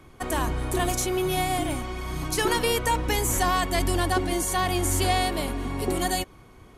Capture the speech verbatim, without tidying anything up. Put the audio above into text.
Tra le ciminiere c'è una vita pensata ed una da pensare insieme ed una da